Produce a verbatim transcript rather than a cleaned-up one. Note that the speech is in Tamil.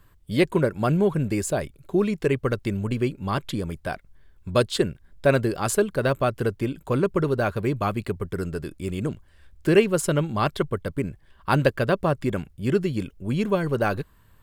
இயக்குனர் மன்மோகன் தேசாய் கூலி திரைப்படத்தின் முடிவை மாற்றியமைத்தார், பச்சன் தனது அசல் கதாபாத்திரத்தில் கொல்லப்படுவதாகவே பாவிக்கப்பட்டிருந்தது எனினும், திரை வசனம் மாற்றப்பட்ட பின் அந்தக் கதாபாத்திரம் இறுதியில் உயிர்வாழ்வதாகக்